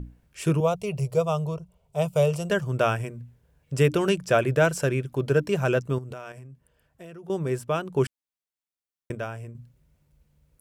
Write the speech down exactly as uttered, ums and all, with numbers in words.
शुरूआती ढिॻ वांगुरु ऐं फहिलजंदड़ हूंदा आहिनि, जेतोणीकि जालीदार सरीर क़ुदरती हालत में हूंदा आहिनि ऐं रुॻो मेज़बान कोशिश कंदा आहिनि।